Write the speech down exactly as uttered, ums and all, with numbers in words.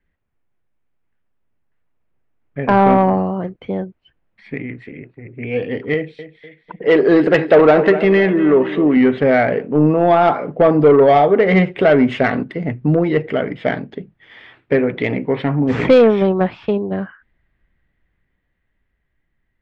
Pero son, Oh, entiendo. sí, sí, sí, sí, e- e- es, el, el restaurante tiene lo suyo, o sea, uno a- cuando lo abre es esclavizante, es muy esclavizante, pero tiene cosas muy Sí, ricas. me imagino.